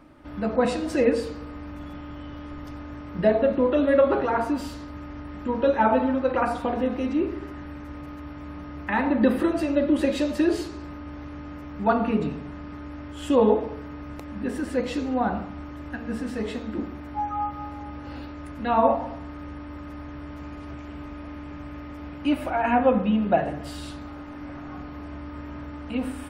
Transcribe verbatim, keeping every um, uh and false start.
The question says that the total weight of the class is total average weight of the class is forty-five kilograms and the difference in the two sections is one kilogram. So this is section one and this is section two. Now if I have a beam balance, if